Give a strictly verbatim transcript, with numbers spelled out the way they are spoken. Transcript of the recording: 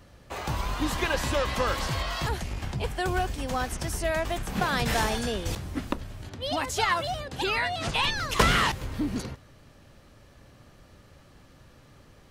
Who's gonna serve first? Uh, if the rookie wants to serve, it's fine by me. Watch out! Here it comes!